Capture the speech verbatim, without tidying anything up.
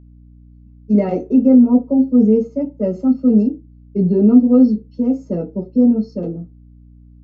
Il a également composé sept symphonies et de nombreuses pièces pour piano seul.